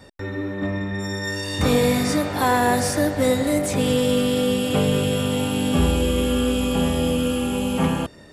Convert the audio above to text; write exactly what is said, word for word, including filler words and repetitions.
There's a possibility